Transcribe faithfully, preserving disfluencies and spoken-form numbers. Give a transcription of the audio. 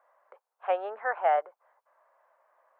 hanging her head,